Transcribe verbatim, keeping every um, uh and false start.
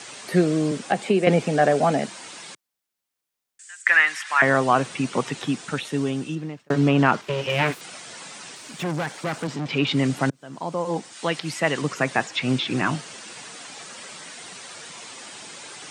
to achieve anything that I wanted. That's going to inspire a lot of people to keep pursuing, even if there may not be direct representation in front of them. Although, like you said, it looks like that's changing now.